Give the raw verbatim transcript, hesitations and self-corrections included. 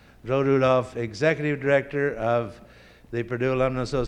Joe Rudolph, Executive Director of the Purdue Alumni Association.